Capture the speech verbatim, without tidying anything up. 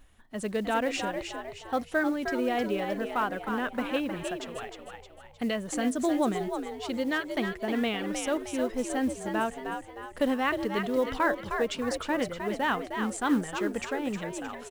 as a good daughter should, held firmly to the idea that her father could not behave in such a way. And as a sensible woman, she did not think that a man with so few of his senses about him could have acted the dual part with which he was credited without, in some measure, betraying himself.